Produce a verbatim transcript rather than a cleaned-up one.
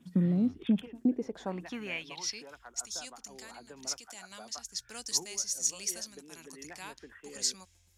επιστολές, συμφώνει τη σεξουαλική διέγερση, στοιχείο που την κάνει να βρίσκεται ανάμεσα στις πρώτες θέσεις της λίστας με τα παραναρκωτικά που χρησιμοποιούν.